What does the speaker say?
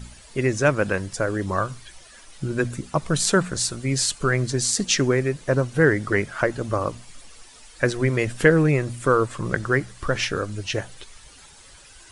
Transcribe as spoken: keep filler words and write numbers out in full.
"It is evident," I remarked, "that the upper surface of these springs is situated at a very great height above, as we may fairly infer from the great pressure of the jet."